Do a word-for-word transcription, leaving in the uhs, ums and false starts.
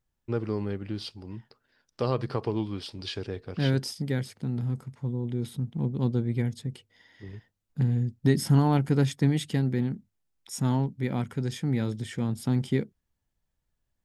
bile olmayabiliyorsun bunun. Daha bir kapalı oluyorsun dışarıya karşı. Evet, gerçekten daha kapalı oluyorsun. O, o da bir gerçek. Hı. Ee, de, sanal arkadaş demişken benim sanal bir arkadaşım yazdı şu an. Sanki